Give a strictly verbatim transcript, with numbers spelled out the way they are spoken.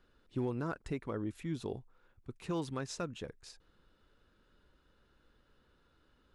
He will not take my refusal, but kills my subjects.